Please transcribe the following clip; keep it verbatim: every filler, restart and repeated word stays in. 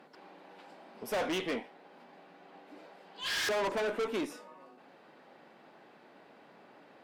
What's that beeping? So what kind of cookies?